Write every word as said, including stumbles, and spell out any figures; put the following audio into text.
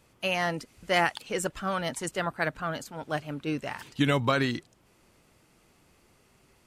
and that his opponents, his Democrat opponents, won't let him do that. You know, Buddy,